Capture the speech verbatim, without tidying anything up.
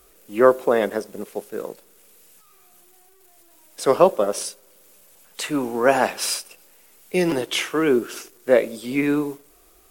your plan has been fulfilled. So help us to rest in the truth that you